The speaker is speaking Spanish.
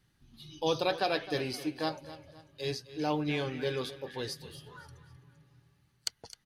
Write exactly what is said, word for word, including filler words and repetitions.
Otra característica es la unión de los opuestos.